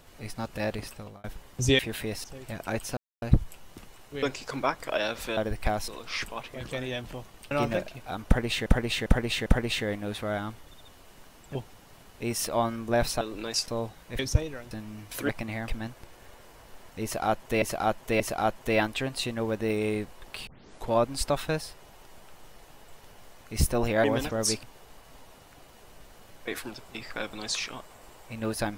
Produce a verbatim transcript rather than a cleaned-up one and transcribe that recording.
He's not dead, he's still alive. Is he? Your face. Sorry. Yeah, outside. When he come back, I have uh, out of the castle. Spot here. Okay, any info? No, no, I'm pretty sure, pretty sure, pretty sure, pretty sure he knows where I am. Oh. He's on left side. Oh, nice. Still, if outside or then Rick can hear him come in. He's at the, he's at the, he's at the entrance. You know where the quad and stuff is. He's still here with where we. Wait for him to peek. I have a nice shot. He knows I'm